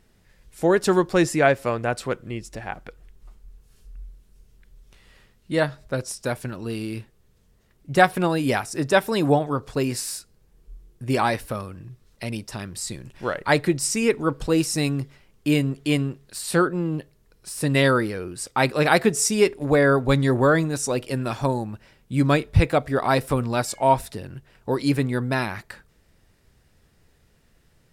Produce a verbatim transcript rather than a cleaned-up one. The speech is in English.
For it to replace the iPhone, that's what needs to happen. Yeah, that's definitely, definitely, yes. It definitely won't replace the iPhone anytime soon. Right. I could see it replacing in in certain scenarios. I like I could see it where when you're wearing this like in the home, you might pick up your iPhone less often, or even your Mac.